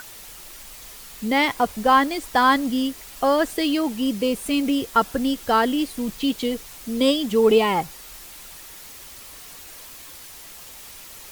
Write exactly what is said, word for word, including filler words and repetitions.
नै अफगानिस्तान गी असहयोगी देसें दी अपनी काली सूची च नेईं जोड़ेआ ऐ।